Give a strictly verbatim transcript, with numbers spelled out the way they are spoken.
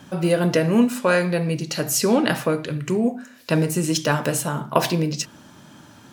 Während der nun folgenden Meditation erfolgt im Du, damit Sie sich da besser auf die Meditation